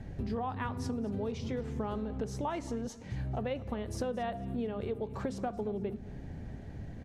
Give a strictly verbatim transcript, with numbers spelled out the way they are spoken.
draw out some of the moisture from the slices of eggplant so that, you know, it will crisp up a little bit.